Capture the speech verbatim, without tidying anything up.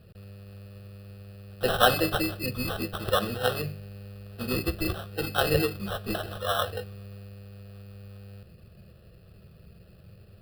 Es handelt sich in diesem Zusammenhang lediglich um eine Massenanfrage.